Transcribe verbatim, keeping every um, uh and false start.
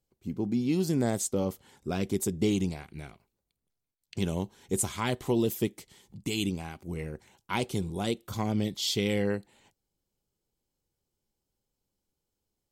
People be using that stuff like it's a dating app now. You know, it's a high prolific dating app where I can like, comment, share,